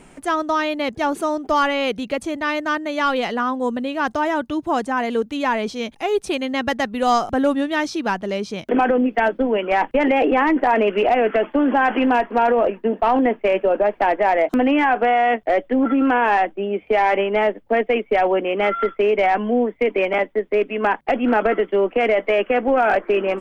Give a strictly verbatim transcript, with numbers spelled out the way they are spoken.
အကြောင်းသွားရင်းနဲ့ပျောက်ဆုံးသွားတဲ့ဒီကချင်တိုင်းရင်းသားနှစ်ယောက်ရဲ့အလောင်းကိုမနေ့ကတွားရောက်တူးဖော်ကြတယ်လို့သိရတယ်ရှင်အဲ့ဒီအခြေအနေနဲ့ပတ်သက်ပြီးတော့ဘယ်လိုမျိုးများရှိပါသလဲရှင်ကျမတို့မိသားစုဝင်တွေကရက်လက်ရမ်းကြာနေပြီအဲ့တော့စွန်းစားပြီးမှကျမတို့လူပေါင်း၂၀ကျော်တွားရှာကြတယ်မနေ့ကပဲတူးပြီးမှဒီဆရာတွေနဲ့ခွဲစိတ်ဆရာဝန်တွေနဲ့စစ်ဆေးတယ်အမှုစစ်တွေနဲ့စစ်ဆေးပြီးမှအဲ့ဒီမှာပဲတူခဲ့တယ်တဲခဲ့ဖို့အခြေအနေ